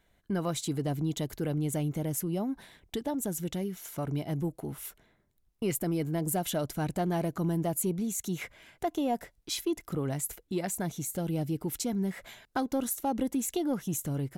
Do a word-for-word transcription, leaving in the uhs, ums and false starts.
Nowości wydawnicze, które mnie zainteresują, czytam zazwyczaj w formie e-booków. Jestem jednak zawsze otwarta na rekomendacje bliskich, takie jak Świt Królestw, jasna historia wieków ciemnych, autorstwa brytyjskiego historyka